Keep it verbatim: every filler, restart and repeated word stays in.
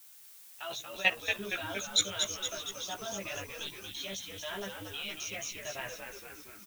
Els governs locals són els responsables de garantir i gestionar la convivència ciutadana.